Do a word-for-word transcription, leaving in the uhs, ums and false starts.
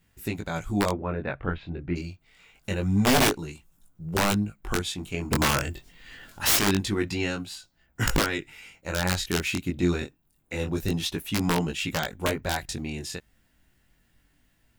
think about who I wanted that person to be. And immediately, one person came to mind. I slid into her D Ms, right? And I asked her if she could do it. And within just a few moments, she got right back to me and said,